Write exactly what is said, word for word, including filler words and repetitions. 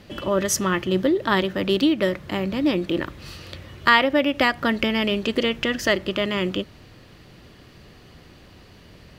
or a smart label, R F I D reader and an antenna. R F I D tag contains an integrated circuit and antenna.